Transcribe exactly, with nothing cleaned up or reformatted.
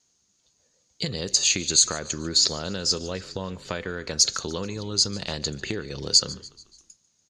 In it, she described Ruslan as a lifelong fighter against colonialism and imperialism.